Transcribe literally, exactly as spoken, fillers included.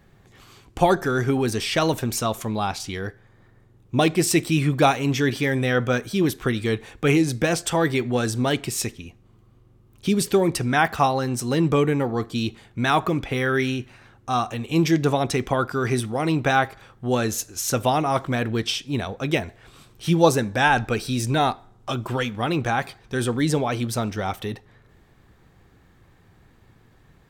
Parker, who was a shell of himself from last year. Mike Gesicki, who got injured here and there, but he was pretty good. But his best target was Mike Gesicki. He was throwing to Mack Hollins, Lynn Bowden, a rookie, Malcolm Perry, uh, an injured Devontae Parker. His running back was Savon Ahmed, which, you know, again, he wasn't bad, but he's not a great running back. There's a reason why he was undrafted.